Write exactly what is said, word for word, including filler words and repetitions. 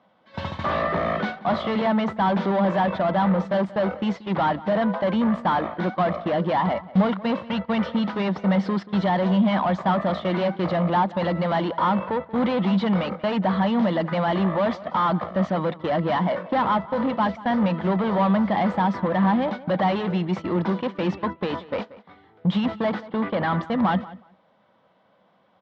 Australia में साल दो हज़ार चौदह मुसलसल तीसरी बार गर्म तरीन साल रिकॉर्ड किया गया है। मुल्क में फ्रीक्वेंट हीट वेव्स महसूस की जा रही हैं और साउथ ऑस्ट्रेलिया के जंगलात में लगने वाली आग को पूरे रीजन में कई दहाइयों में लगने वाली वर्स्ट आग तस्वर किया गया है। क्या आपको भी पाकिस्तान में ग्लोबल वार्मिंग का एहसास हो रहा है? बताइए बीबीसी उर्दू के फेसबुक पेज पे जी फ्लेक्स टू के नाम से मार्क